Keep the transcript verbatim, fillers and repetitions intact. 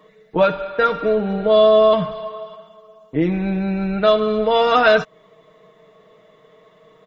واتقوا الله إن الله